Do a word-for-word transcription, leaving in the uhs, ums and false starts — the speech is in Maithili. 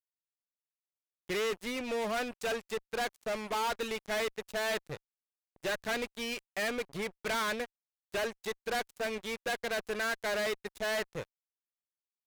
क्रेजी मोहन चलचित्रक संवाद लिखैत छथि, जखन कि एम. घिब्रान चलचित्रक सङ्गीतक रचना करैत छथि।